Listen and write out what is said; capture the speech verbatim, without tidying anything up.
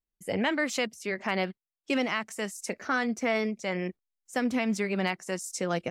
and memberships, you're kind of given access to content, and sometimes you're given access to like